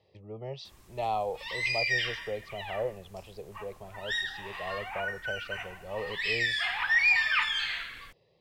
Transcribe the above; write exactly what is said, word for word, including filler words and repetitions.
rumors. Now, as much as this breaks my heart, and as much as it would break my heart to see a guy like Bonaventure Central go, it is